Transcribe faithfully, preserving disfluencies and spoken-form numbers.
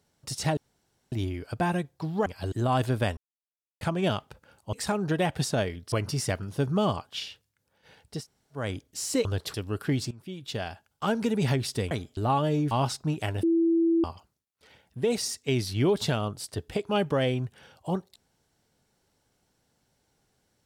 to tell you about a great live event coming up on six hundred episodes, twenty-seventh of March. To celebrate six on the Twitter Recruiting Future, I'm going to be hosting a live Ask Me Anything. This is your chance to pick my brain on